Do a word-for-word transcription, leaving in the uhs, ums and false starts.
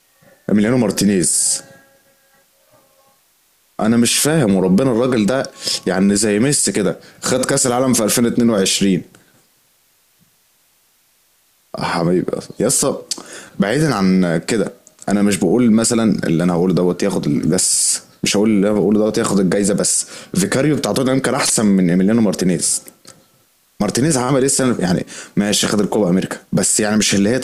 اميليانو مارتينيز. انا مش فاهم وربنا الراجل ده يعني زي ميسي كده، خد كاس العالم في ألفين واتنين وعشرين. آه حبيبي يسطا. بعيدا عن كده، انا مش بقول مثلا اللي انا هقوله دوت ياخد ال- بس مش هقول اللي انا بقوله دوت ياخد الجايزه، بس فيكاريو بتاع توتنهام كان احسن من ايميليانو مارتينيز. مارتينيز عمل ايه السنه يعني؟ ماشي خد الكوبا امريكا، بس يعني مش اللي هي